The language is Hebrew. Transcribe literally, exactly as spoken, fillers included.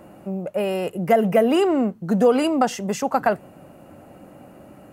גלגלים גדולים בשוק הכלכלי.